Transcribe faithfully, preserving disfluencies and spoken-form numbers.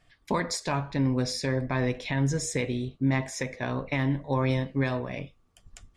Fort Stockton was served by the Kansas City, Mexico and Orient Railway.